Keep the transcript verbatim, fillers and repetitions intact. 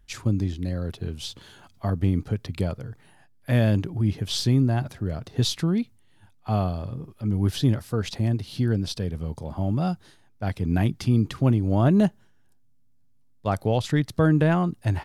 when these narratives are being put together. And we have seen that throughout history. Uh, I mean, we've seen it firsthand here in the state of Oklahoma. Back in nineteen twenty-one, Black Wall Street's burned down, and